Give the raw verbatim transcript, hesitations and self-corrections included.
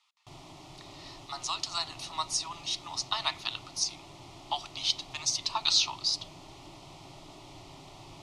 Man sollte seine Informationen nicht nur aus einer Quelle beziehen, auch nicht, wenn es die Tagesschau ist.